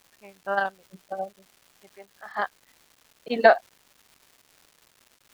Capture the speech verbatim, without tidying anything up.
en toda mi en toda mi mi piel. Ajá. Y lo